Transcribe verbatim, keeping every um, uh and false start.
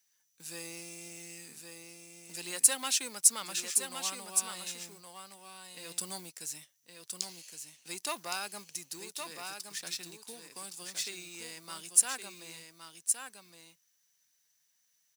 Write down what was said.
ו... ו... ולייצר משהו עם עצמה, משהו שהוא נורא נורא, משהו שהוא נורא נורא אוטונומי כזה, אוטונומי כזה. ואיתו באה גם בדידות, ותחושה של ניכור, וכל מיני דברים שהיא מעריצה, גם מעריצה, גם